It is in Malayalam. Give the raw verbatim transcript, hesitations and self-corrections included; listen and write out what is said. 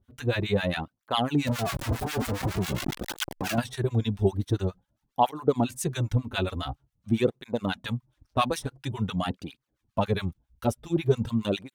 ായ കാളി എന്ന പരാശരമുനി ഭോഗിച്ചത് അവളുടെ മത്സ്യഗന്ധം കലർന്ന വിയർപ്പിന്റെ നാറ്റം തപശക്തി കൊണ്ട് മാറ്റി പകരം കസ്തൂരിഗന്ധം നൽകി